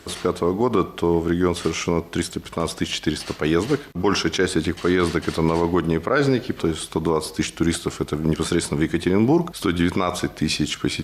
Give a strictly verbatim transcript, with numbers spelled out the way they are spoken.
С пятого года то в регион совершено триста пятнадцать тысяч четыреста поездок. Большая часть этих поездок – это новогодние праздники, то есть сто двадцать тысяч туристов – это непосредственно в Екатеринбург, сто девятнадцать тысяч посетителей